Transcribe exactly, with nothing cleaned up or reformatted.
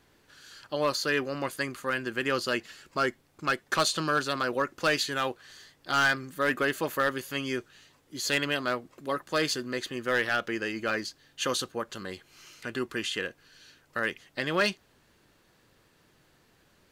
I want to say one more thing before I end the video. Is like my my customers at my workplace. You know, I'm very grateful for everything you you say to me at my workplace. It makes me very happy that you guys show support to me. I do appreciate it. Alright. Anyway.